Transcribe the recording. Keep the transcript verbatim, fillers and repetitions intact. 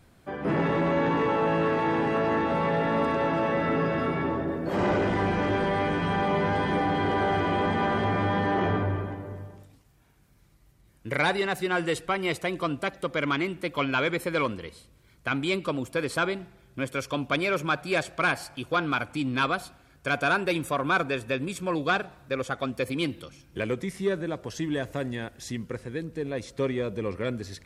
Radio Nacional de España está en contacto permanente con la B B C de Londres. También, como ustedes saben, nuestros compañeros Matías Prats y Juan Martín Navas tratarán de informar desde el mismo lugar de los acontecimientos. La noticia de la posible hazaña sin precedente en la historia de los grandes escritores